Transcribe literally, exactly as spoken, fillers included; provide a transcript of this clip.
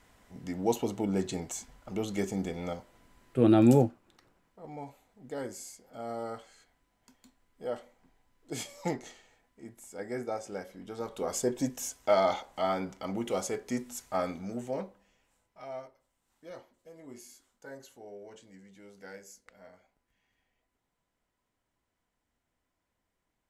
the worst possible legends. I'm just getting them now. Ton amour. Um, guys, uh, yeah, it's. I guess that's life. You just have to accept it, uh, and I'm going to accept it and move on. Uh, yeah. Anyways, thanks for watching the videos, guys. Uh,